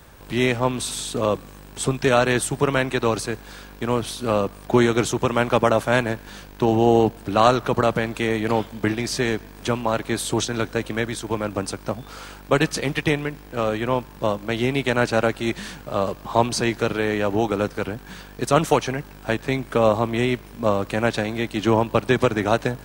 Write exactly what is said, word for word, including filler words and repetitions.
ये हम uh, सुनते आ रहे सुपरमैन के दौर से, यू नो uh, कोई अगर सुपरमैन का बड़ा फैन है तो वो लाल कपड़ा पहन के यू नो बिल्डिंग से जंप मार के सोचने लगता है कि मैं भी सुपरमैन बन सकता हूँ. But it's entertainment, you know मैं ये नहीं कहना चाह रहा कि uh, हम सही कर रहे हैं या वो गलत कर रहे हैं. It's unfortunate. आई थिंक हम यही uh, कहना चाहेंगे कि जो हम पर्दे पर दिखाते हैं